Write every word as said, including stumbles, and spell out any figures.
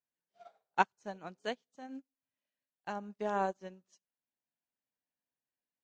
achtzehn und sechzehn. Ähm, wir sind